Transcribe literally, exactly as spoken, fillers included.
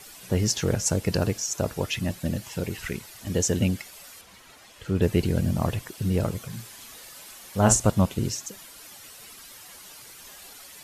the history of psychedelics, start watching at minute thirty-three. And there's a link to the video in, an article, in the article. Last but not least,